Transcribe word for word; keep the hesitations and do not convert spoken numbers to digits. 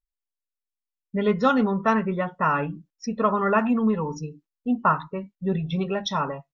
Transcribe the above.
Nelle zone montane degli Altaj si trovano laghi numerosi, in parte di origine glaciale.